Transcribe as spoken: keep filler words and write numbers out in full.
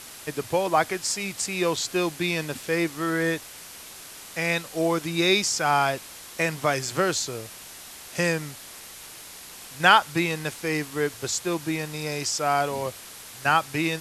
at the poll, I could see T O still being the favorite and or the A side and vice versa. Him not being the favorite but still being the A side, or not being